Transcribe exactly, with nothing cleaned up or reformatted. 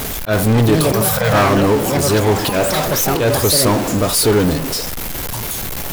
Avenue des Trois Frères Arnaud, zéro quatre, quatre cents Barcelonnette.